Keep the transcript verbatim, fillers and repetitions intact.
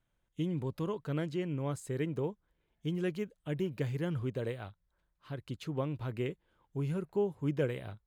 ᱤᱧ ᱵᱚᱛᱚᱨᱚᱜ ᱠᱟᱱᱟ ᱡᱮ ᱱᱚᱶᱟ ᱥᱮᱨᱮᱧ ᱫᱚ ᱤᱧ ᱞᱟᱹᱜᱤᱫ ᱟᱹᱰᱤ ᱜᱟᱹᱦᱤᱨᱟᱱ ᱦᱩᱭ ᱫᱟᱲᱮᱭᱟᱜᱼᱟ ᱟᱨ ᱠᱤᱪᱷᱩ ᱵᱟᱝ ᱵᱷᱟᱜᱮ ᱩᱭᱦᱟᱹᱨ ᱠᱚ ᱦᱩᱭ ᱫᱟᱲᱮᱭᱟᱜᱼᱟ ᱾